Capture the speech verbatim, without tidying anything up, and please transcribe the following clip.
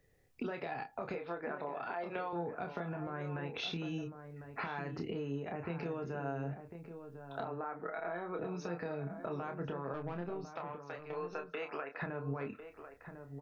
Like, a, okay, for example, I know a friend of mine, like, she had a, I think it was a, a Labrador, it was like a, a Labrador, or one of those dogs, like, it was a big, like, kind of white